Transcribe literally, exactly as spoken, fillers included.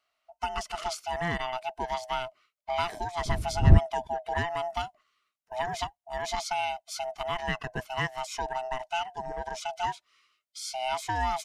tengas que gestionar el equipo desde lejos, ya sea físicamente o culturalmente, pues yo no sé, yo no sé si sin tener la capacidad de sobreinvertir como en otros sitios, si eso es